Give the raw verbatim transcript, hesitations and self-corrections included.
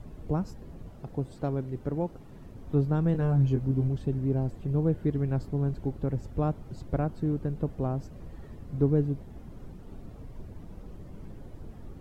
plast ako stavebný prvok. To znamená, že budú musieť vyrásť nové firmy na Slovensku, ktoré spracujú tento plast, dovezú